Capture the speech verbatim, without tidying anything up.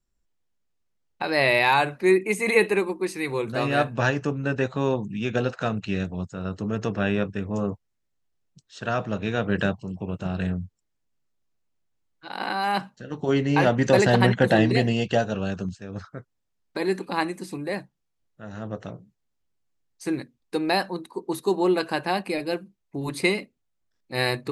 अबे यार, फिर इसीलिए तेरे को कुछ नहीं बोलता हूँ नहीं मैं। अब भाई तुमने देखो ये गलत काम किया है बहुत ज्यादा। तुम्हें तो भाई अब देखो श्राप लगेगा बेटा, अब तुमको बता रहे हो। हाँ। चलो कोई नहीं, अभी तो पहले कहानी असाइनमेंट का तो सुन टाइम भी ले। नहीं है, क्या करवाए तुमसे अब। पहले तो कहानी तो सुन ले। हाँ हाँ बताओ। सुन। तो मैं उनको उसको बोल रखा था कि अगर पूछे, अ,